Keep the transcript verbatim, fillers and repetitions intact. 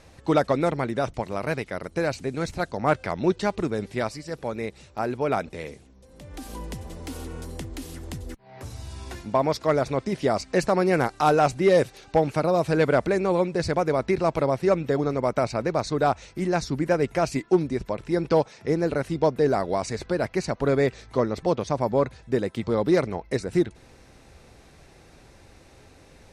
Circula con normalidad por la red de carreteras de nuestra comarca. Mucha prudencia si se pone al volante. Vamos con las noticias. Esta mañana a las diez, Ponferrada celebra pleno donde se va a debatir la aprobación de una nueva tasa de basura y la subida de casi un diez por ciento en el recibo del agua. Se espera que se apruebe con los votos a favor del equipo de gobierno, es decir,